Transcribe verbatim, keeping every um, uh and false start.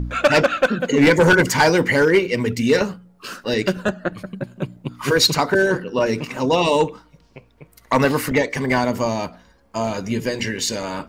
Have, have you ever heard of Tyler Perry and Medea? Like Chris Tucker? Like, hello. I'll never forget coming out of uh, uh, the Avengers uh,